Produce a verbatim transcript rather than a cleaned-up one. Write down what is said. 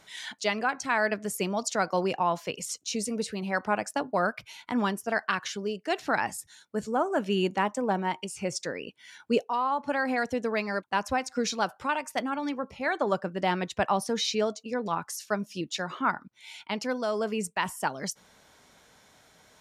Jen got tired of the same old struggle we all face, choosing between hair products that work and ones that are actually good for us. With LolaVie, that dilemma is history. We all put our hair through the ringer. That's why it's crucial to have products that not only repair the look of the damage, but also shield your locks from future harm. Enter LolaVie's bestsellers.